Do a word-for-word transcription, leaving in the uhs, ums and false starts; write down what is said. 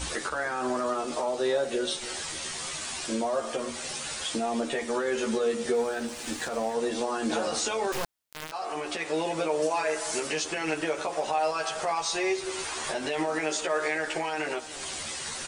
The crayon went around all the edges and marked them. So now I'm going to take a razor blade, go in, and cut all these lines now out. Now the silver's out, I'm going to take a little bit of white, and I'm just going to do a couple highlights across these, and then we're going to start intertwining them.